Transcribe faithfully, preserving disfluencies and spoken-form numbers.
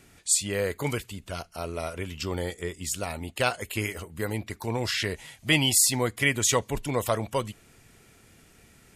si è convertita alla religione eh, islamica, che ovviamente conosce benissimo, e credo sia opportuno fare un po' di